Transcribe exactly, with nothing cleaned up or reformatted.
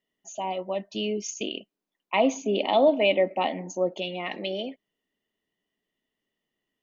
Say, what do you see? I see elevator buttons looking at me.